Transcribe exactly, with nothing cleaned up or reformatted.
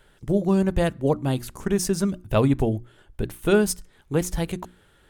We'll learn about what makes criticism valuable, but first, let's take a